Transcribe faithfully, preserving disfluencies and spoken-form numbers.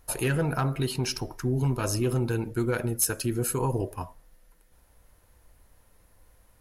auf ehrenamtlichen Strukturen basierenden Bürgerinitiative für Europa.